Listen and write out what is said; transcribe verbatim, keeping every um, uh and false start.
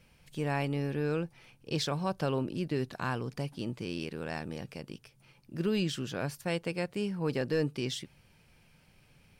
királynőről és a hatalom időt álló tekintélyéről elmélkedik. Gruy Zsuzsa azt fejtegeti, hogy a döntés